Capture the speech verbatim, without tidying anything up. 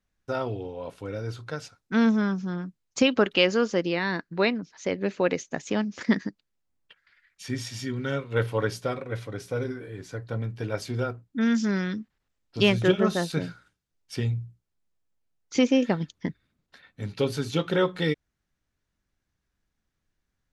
o afuera de su casa. Ujú, ujú. Sí, porque eso sería, bueno, hacer reforestación. Sí, sí, sí, una reforestar, reforestar eh, exactamente la ciudad. Ujú. Y Entonces, yo no entonces sé, así. sí. Sí, sí, dígame. Entonces, yo creo que